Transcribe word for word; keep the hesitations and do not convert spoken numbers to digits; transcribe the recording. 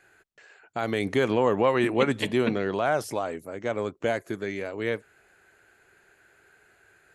I mean, good Lord, what were you, what did you do in their last life? I got to look back to the, uh, we have